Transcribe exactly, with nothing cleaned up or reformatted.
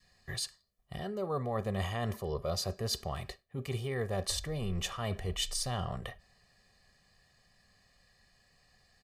and there were more than a handful of us at this point who could hear that strange high-pitched sound.